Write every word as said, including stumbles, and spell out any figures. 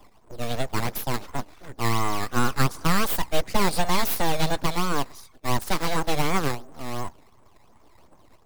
de la galaxie en, en, en France. Et puis en jeunesse, il y a notamment euh, Serre à l'heure de l'air, euh,